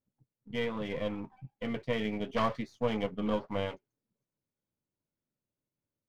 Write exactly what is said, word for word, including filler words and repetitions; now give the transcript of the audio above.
gaily and imitating the jaunty swing of the milkman.